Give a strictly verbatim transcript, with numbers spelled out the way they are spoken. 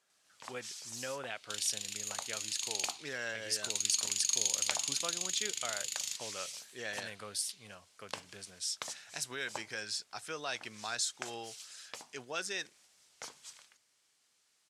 would know that person and be like, yo, he's cool. Yeah, like, yeah he's yeah. cool, he's cool, he's cool. And like, who's fucking with you? All right, hold up. Yeah, and yeah. then goes, you know, go do the business. That's weird because I feel like in my school, it wasn't,